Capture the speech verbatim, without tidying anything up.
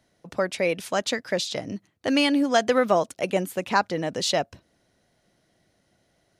portrayed Fletcher Christian, the man who led the revolt against the captain of the ship.